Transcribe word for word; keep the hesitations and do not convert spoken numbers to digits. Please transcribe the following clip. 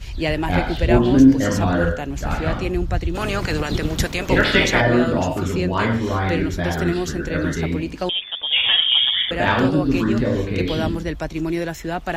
Y además recuperamos pues esa puerta. Nuestra ciudad tiene un patrimonio que durante mucho tiempo no se ha cuidado lo suficiente, pero nosotros tenemos entre nuestra política todo aquello que podamos del patrimonio de la ciudad para